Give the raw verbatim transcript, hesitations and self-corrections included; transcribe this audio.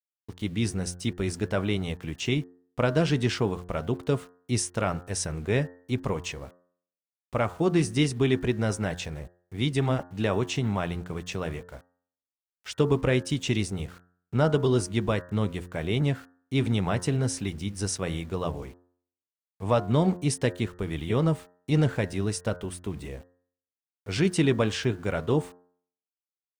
бизнес типа изготовления ключей, продажи дешевых продуктов из стран эс эн гэ и прочего. Проходы здесь были предназначены, видимо, для очень маленького человека. Чтобы пройти через них, надо было сгибать ноги в коленях и внимательно следить за своей головой. В одном из таких павильонов и находилась тату-студия. Жители больших городов